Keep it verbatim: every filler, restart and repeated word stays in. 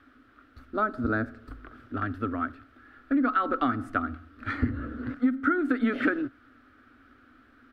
Line to the left, line to the right. Then you've got Albert Einstein. You've proved that you can